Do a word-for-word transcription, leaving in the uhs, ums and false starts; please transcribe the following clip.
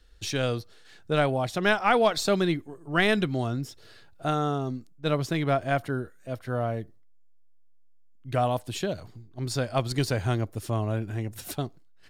shows that I watched. I mean, I watched so many r- random ones um, that I was thinking about after after I got off the show. I'm gonna say I was gonna say hung up the phone. I didn't hang up the phone.